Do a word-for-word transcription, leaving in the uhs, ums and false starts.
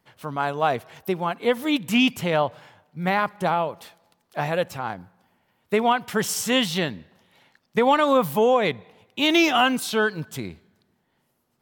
for my life. They want every detail mapped out ahead of time. They want precision. They want to avoid any uncertainty.